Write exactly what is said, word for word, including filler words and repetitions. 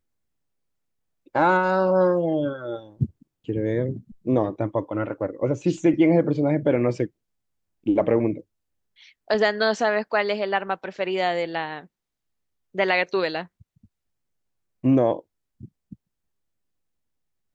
Ah, quiero ver. No, tampoco, no recuerdo. O sea, sí sé quién es el personaje, pero no sé la pregunta. O sea, no sabes cuál es el arma preferida de la, de la Gatúbela. No,